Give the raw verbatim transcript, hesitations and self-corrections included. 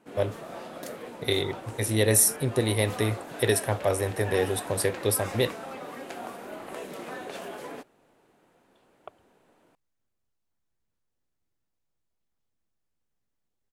¿vale? Eh, porque si eres inteligente, eres capaz de entender esos conceptos también.